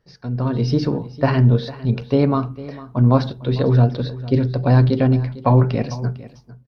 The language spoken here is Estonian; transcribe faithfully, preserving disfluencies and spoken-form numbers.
Skandaali sisu, tähendus ning teema on vastutus ja usaldus, kirjutab ajakirjanik Paul Kersna.